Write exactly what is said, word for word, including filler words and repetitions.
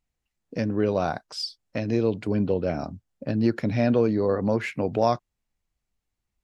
and relax, and it'll dwindle down. And you can handle your emotional block